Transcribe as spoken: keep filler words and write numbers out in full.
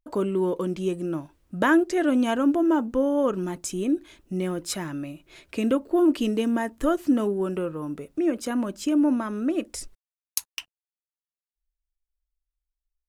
koluwo ondiegno. Bang' tero nyarombo mabor matin, ne ochame, kendo kuom kinde mathoth nowuondo rombe, mi ochamo chiemo mamit.